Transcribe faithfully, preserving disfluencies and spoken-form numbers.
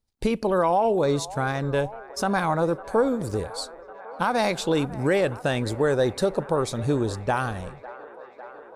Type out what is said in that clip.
People are always trying to somehow or another prove this. I've actually read things where they took a person who was dying